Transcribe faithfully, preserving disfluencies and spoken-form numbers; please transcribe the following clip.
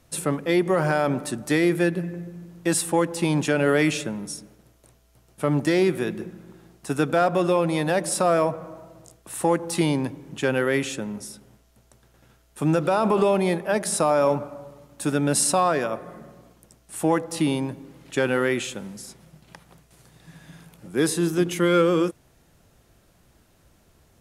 From Abraham to David is fourteen generations. From David to the Babylonian exile, fourteen generations. From the Babylonian exile to the Messiah, fourteen generations. This is the truth.